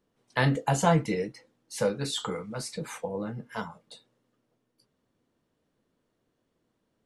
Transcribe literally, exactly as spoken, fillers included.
And as I did, so the screw must have fallen out.